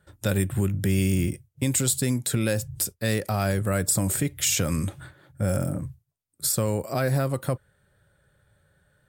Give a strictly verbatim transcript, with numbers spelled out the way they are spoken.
that it would be interesting to let A I write some fiction. Uh, so I have a couple.